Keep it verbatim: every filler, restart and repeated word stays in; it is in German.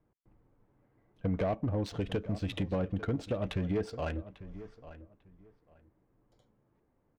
Im Gartenhaus richteten sich die beiden Künstlerateliers ein.